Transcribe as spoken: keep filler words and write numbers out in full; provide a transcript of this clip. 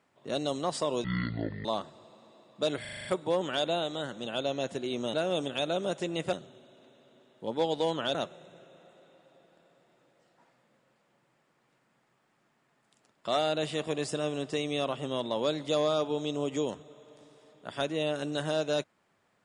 لأنهم نصروا الله، بل حبهم علامة من علامات الإيمان، علامة من علامات النفاق، وبغضهم علامة. قال شيخ الإسلام ابن تيمية رحمه الله: والجواب من وجوه أحدها أن هذا